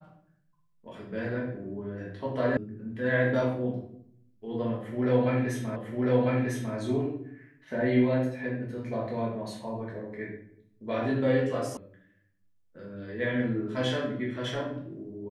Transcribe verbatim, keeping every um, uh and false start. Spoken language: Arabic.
واخد بالك، وتحط عليه. انت قاعد بقى في اوضه، اوضه مقفوله ومجلس مقفوله ومجلس معزول، في اي وقت تحب تطلع تقعد مع اصحابك او كده. وبعدين بقى يطلع الص- آه، يعمل خشب، يجيب خشب